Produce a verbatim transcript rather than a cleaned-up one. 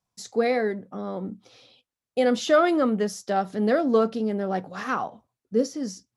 squared. Um, and I'm showing them this stuff and they're looking and they're like, wow, this is